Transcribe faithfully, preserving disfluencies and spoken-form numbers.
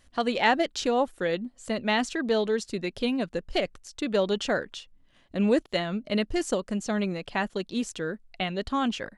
how the abbot Ceolfrid sent master builders to the king of the Picts to build a church, and with them an epistle concerning the Catholic Easter and the tonsure.